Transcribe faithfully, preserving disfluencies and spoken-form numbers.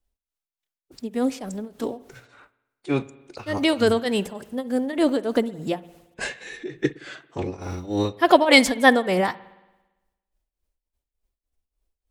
你不用想那么多，就那六个都跟你同那个那六个都跟你一样。好啦，我他搞不好连称赞都没来。